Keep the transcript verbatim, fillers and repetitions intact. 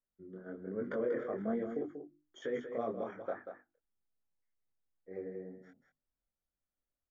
من وانت واقف على الميه فوق شايف قاع البحر تحت. آه،